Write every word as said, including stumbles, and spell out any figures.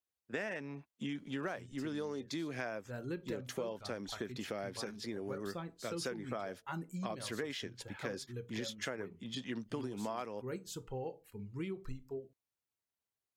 then you, you're right. You really only do have you know, twelve times fifty-five, you know, whatever, about seventy-five observations, because you're just trying to, you're building a model. Great support from real people